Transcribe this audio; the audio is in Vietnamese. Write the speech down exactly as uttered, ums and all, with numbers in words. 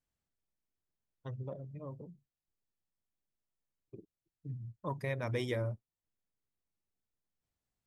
Ăn vậy nhưng mà cũng ừ. Ok, mà bây giờ